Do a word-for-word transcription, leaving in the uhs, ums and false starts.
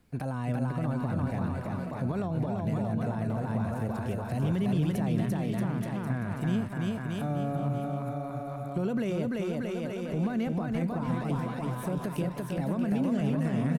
อันตรายมันก็น้อยกว่าเหมือนกันผมว่าลองบอกเนี่ยอันตรายน้อยกว่าโฟร์สเก็ตแต่อันนี้ไม่ได้มีวิจัยนะทีนี้ทีนี้ทีนี้โรลเลอร์เบลดผมว่าเนี้ยปลอดภัยกว่าไอ้เซิร์ฟสเก็ตแต่ว่ามันไม่เหนื่อยมันหา